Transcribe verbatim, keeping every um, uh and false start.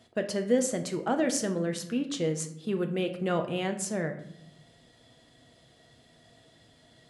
But to this and to other similar speeches he would make no answer.